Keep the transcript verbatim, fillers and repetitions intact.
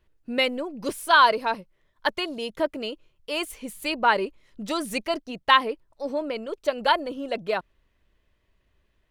ਮੈਨੂੰ ਗੁੱਸਾ ਆ ਰਿਹਾ ਹੈ ਅਤੇ ਲੇਖਕ ਨੇ ਇਸ ਹਿੱਸੇ ਬਾਰੇ ਜੋ ਜ਼ਿਕਰ ਕੀਤਾ ਹੈ ਉਹ ਮੈਨੂੰ ਚੰਗਾ ਨਹੀਂ ਲੱਗਿਆ।